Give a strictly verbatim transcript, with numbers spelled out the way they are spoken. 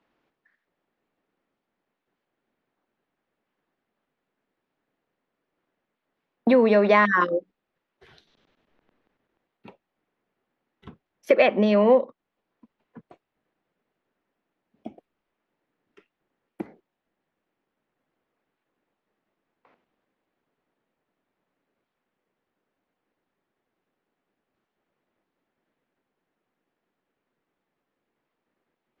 อยู่ยาว ๆ สิบเอ็ด นิ้ว